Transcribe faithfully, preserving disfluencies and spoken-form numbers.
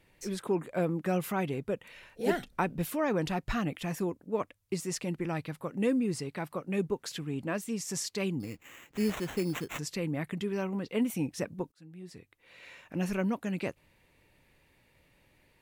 It was called um, Girl Friday. But yeah. the, I, before I went, I panicked. I thought, what is this going to be like? I've got no music. I've got no books to read. And as these sustain me, these are the things that sustain me. I can do without almost anything except books and music. And I thought, I'm not going to get